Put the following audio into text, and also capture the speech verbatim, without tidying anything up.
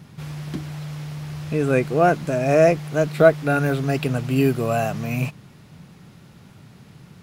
He's like, what the heck? That truck down there's making a bugle at me.